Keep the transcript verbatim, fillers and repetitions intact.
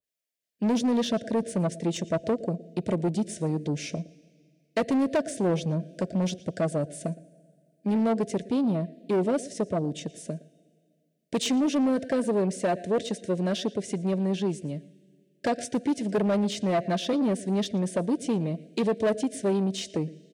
Нужно лишь открыться навстречу потоку и пробудить свою душу. Это не так сложно, как может показаться. Немного терпения, и у вас все получится. Почему же мы отказываемся от творчества в нашей повседневной жизни? Как вступить в гармоничные отношения с внешними событиями и воплотить свои мечты?